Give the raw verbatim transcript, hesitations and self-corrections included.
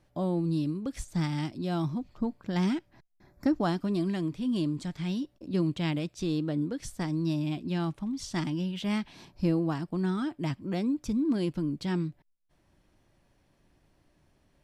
ô nhiễm bức xạ do hút thuốc lá. Kết quả của những lần thí nghiệm cho thấy dùng trà để trị bệnh bức xạ nhẹ do phóng xạ gây ra, hiệu quả của nó đạt đến chín mươi phần trăm.